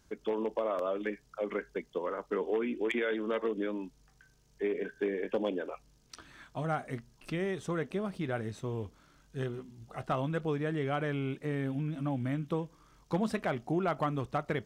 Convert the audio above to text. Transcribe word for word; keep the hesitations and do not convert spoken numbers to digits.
retorno para darle al respecto, ¿verdad? Pero hoy hoy hay una reunión eh, este, esta mañana. Ahora, ¿qué, ¿sobre qué va a girar eso? Eh, ¿Hasta dónde podría llegar el, eh, un, un aumento? ¿Cómo se calcula cuando está trepando